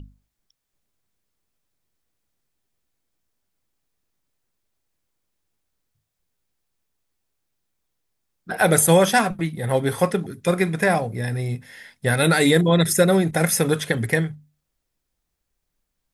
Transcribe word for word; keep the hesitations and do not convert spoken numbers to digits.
لا بس هو شعبي، يعني هو بيخاطب التارجت بتاعه يعني. يعني انا ايام وانا في ثانوي، انت عارف السندوتش كان بكام؟